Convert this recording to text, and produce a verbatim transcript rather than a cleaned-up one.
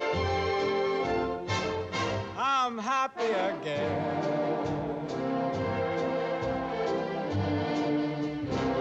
I'm happy again.